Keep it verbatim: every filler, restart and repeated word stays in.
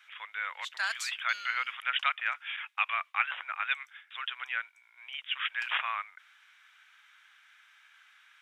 von der Ordnungswidrigkeitenbehörde von der Stadt, ja. Aber alles in allem sollte man ja nie zu schnell fahren.